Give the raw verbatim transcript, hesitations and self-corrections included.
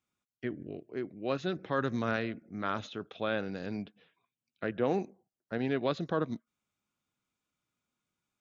it it wasn't part of my master plan, and, and I don't. I mean, it wasn't part of